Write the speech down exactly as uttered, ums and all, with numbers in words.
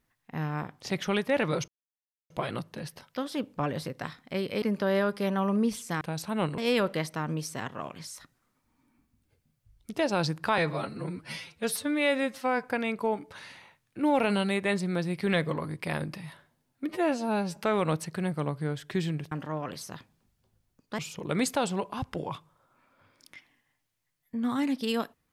Ää, seksuaaliterveyspainotteista? Tosi paljon sitä. Ei, ei, toi ei oikein ollut missään. Tai sanonut. Ei oikeastaan missään roolissa. Mitä sä olisit kaivannut? Jos sä mietit vaikka niinku nuorena niitä ensimmäisiä gynekologikäyntejä. Mitä sä olisit toivonut, että se gynekologi olisi kysynyt? Roolissa. Sulle. Mistä olisi ollut apua? No ainakin jo